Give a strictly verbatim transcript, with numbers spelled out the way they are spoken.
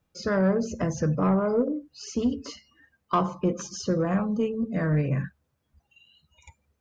serves as a borough seat of its surrounding area.